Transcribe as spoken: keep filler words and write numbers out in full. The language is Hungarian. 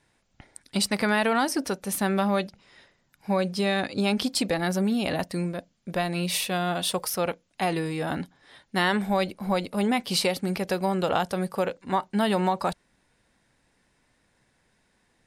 És nekem erről az jutott eszembe, hogy, hogy ilyen kicsiben ez a mi életünkben is sokszor előjön. Nem? Hogy, hogy, hogy megkísért minket a gondolat, amikor ma, nagyon magas